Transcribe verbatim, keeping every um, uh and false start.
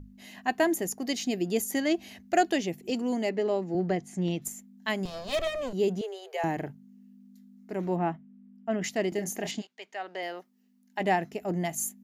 A tam se skutečně vyděsili, protože v iglu nebylo vůbec nic. Ani jeden jediný dar. Proboha, on už tady ten strašný pytel byl a dárky odnes.